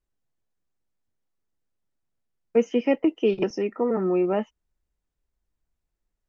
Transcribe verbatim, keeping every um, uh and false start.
Pues fíjate que yo soy como muy básica.